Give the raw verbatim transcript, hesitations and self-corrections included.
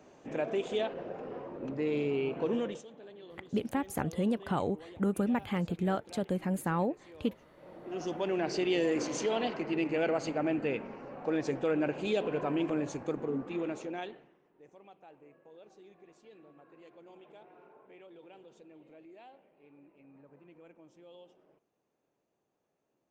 Biện pháp giảm thuế nhập khẩu đối với mặt hàng thịt lợn cho tới tháng sáu, thịt